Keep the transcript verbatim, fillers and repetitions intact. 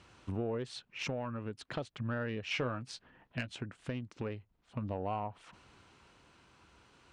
voice, shorn of its customary assurance, answered faintly from the loft.